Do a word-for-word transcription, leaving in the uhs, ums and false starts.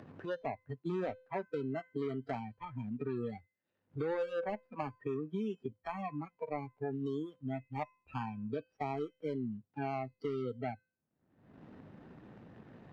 เพื่อสอบคัดเลือกเข้าเป็นนักเรียนจ่าทหารเรือโดยรับสมัครถึงยี่สิบเก้ามกราคมนี้นะครับผ่านเว็บไซต์ เอ็น อาร์ เจ ดอท